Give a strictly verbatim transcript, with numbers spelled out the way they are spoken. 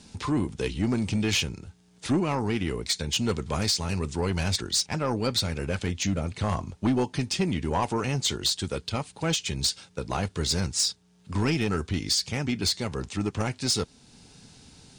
Improve the human condition through our radio extension of Advice Line with Roy Masters and our website at F H U dot com. We will continue to offer answers to the tough questions that life presents. Great inner peace can be discovered through the practice of